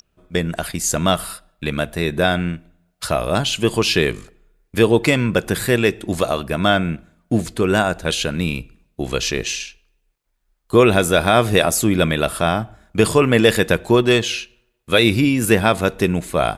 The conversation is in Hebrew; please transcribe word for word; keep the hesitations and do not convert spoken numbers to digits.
בן אחיסמך למטה דן, חרש וחושב, ורוקם בתחלת ובארגמן, ובתולעת השני ובשש. כל הזהב העשוי למלאכה, בכל מלאכת הקודש, ויהי זהב התנופה,